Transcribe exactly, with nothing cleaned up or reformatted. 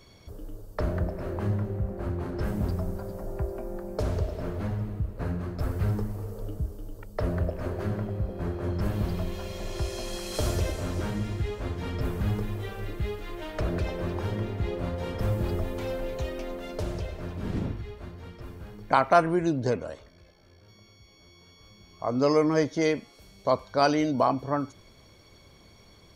টাটার বিরুদ্ধে নয়, আন্দোলন হয়েছে তৎকালীন বামফ্রন্ট